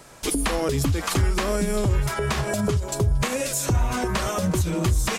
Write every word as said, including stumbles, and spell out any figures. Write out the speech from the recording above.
with all these pictures on you. It's hard not to see.